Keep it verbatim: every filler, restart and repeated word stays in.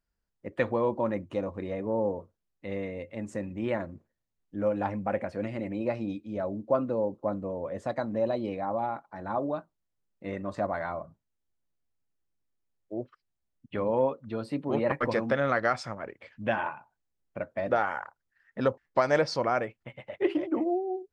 Este juego con el que los griegos eh, encendían lo- las embarcaciones enemigas y, y aun cuando, cuando esa candela llegaba al agua, eh, no se apagaba. Uf, Yo, yo si uf, pudiera escoger aprovechaste un... en la casa, marica. Da, respeta. Da, en los paneles solares. No.